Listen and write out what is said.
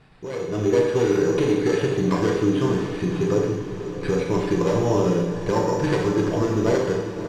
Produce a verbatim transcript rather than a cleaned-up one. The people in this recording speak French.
Ouais, non mais là, tu vois, le- ok, les Q H S c'est une marque de la solution, mais c'est c'est pas tout. Tu vois, je pense que vraiment, euh, t'as encore plus, ça pose des problèmes de base.